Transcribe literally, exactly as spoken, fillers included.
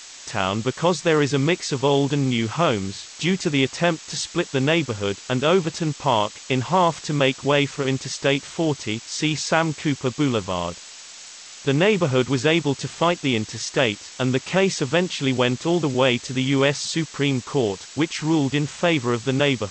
town because there is a mix of old and new homes, due to the attempt to split the neighborhood, and Overton Park, in half to make way for Interstate forty, see Sam Cooper Boulevard. The neighborhood was able to fight the interstate, and the case eventually went all the way to the U S Supreme Court, which ruled in favor of the neighborhood.